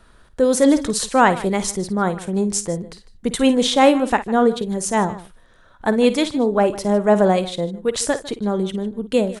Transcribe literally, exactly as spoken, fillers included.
There was a little strife in Esther's mind for an instant, between the shame of acknowledging herself and the additional weight to her revelation which such acknowledgement would give.